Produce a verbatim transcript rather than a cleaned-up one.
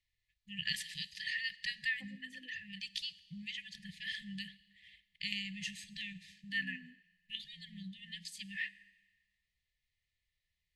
وللأسف أكتر حاجة بتوجع إن الناس اللي حواليكي مش بتتفهم ده، آه بيشوفوه ضعف دلع، رغم إن الموضوع نفسي بحت.